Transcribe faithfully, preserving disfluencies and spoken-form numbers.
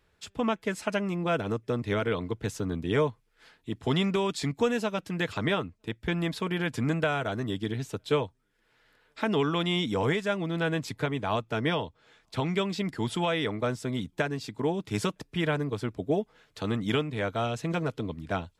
슈퍼마켓 사장님과 나눴던 대화를 언급했었는데요. 이 본인도 증권회사 같은 데 가면 대표님 소리를 듣는다라는 얘기를 했었죠. 한 언론이 여회장 운운하는 직함이 나왔다며 정경심 교수와의 연관성이 있다는 식으로 대서특필하는 것을 보고 저는 이런 대화가 생각났던 겁니다.